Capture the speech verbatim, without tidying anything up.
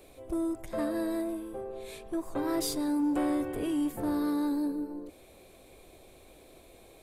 不开有花香的地方。